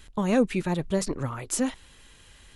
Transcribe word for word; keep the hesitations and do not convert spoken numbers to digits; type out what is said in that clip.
I hope you've had a pleasant ride, sir.